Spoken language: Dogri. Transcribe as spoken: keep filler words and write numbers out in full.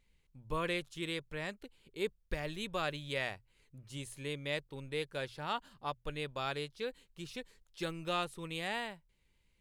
बड़े चिरे परैंत्त एह् पैह्‌ली बारी ऐ जिसलै में तुं'दे कशा अपने बारे च किश चंगा सुनेआ ऐ।